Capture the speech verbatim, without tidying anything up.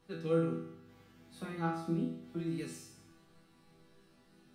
The third one. So I asked me, yes.